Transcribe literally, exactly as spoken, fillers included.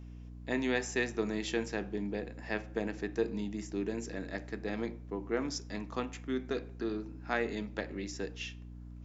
N U S says donations have been have benefited needy students and academic programs and contributed to high impact research.